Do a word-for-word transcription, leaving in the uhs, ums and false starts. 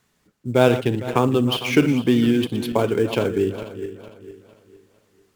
Vatican: Condoms shouldn't be used in spite of H I V.